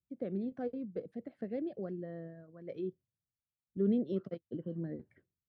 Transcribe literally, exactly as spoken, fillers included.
أنتِ تعمليه طيب فاتح في غامق والّا والّا إيه؟ لونين إيه طيب اللي في دماغِك؟